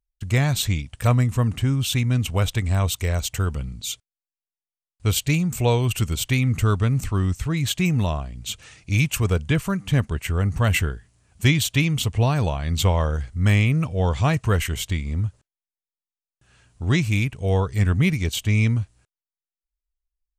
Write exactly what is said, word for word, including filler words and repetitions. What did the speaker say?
gas heat coming from two Siemens Westinghouse gas turbines. The steam flows to the steam turbine through three steam lines, each with a different temperature and pressure. These steam supply lines are main or high-pressure steam, reheat or intermediate steam,